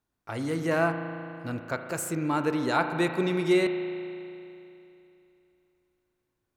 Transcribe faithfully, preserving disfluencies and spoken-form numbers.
ಅಯ್ಯಯ್ಯ! ನನ್ ಕಕ್ಕಸ್ಸಿನ್ ಮಾದರಿ ಯಾಕ್ಬೇಕು ನಿಮ್ಗೆ?